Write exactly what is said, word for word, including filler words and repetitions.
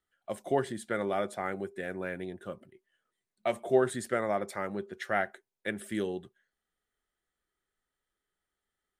Of course, he spent a lot of time with Dan Lanning and company. Of course, he spent a lot of time with the track and field